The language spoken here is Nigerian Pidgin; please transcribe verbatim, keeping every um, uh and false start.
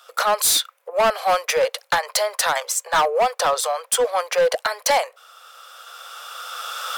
Count one hundred ten times, now one thousand two hundred ten.